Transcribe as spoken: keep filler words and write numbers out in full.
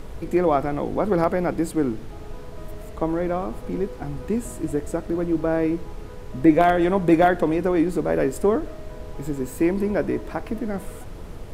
tail water now. What will happen that this will come right off, peel it, and this is exactly when you buy Big R, you know, Big R tomato we used to buy at the store. This is the same thing that they pack it in a